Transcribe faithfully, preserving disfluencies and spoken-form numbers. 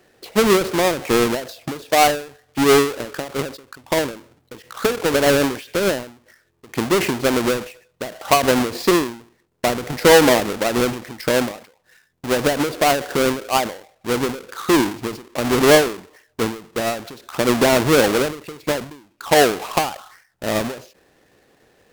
continuous monitor, that's misfire, fuel, and comprehensive component, it's critical that I understand the conditions under which that problem was seen by the control module, by the engine control module. Was that misfire occurring at idle? Was it at cruise? Was it under load? Was it uh, just coming downhill? Whatever the case might be, cold, hot, uh,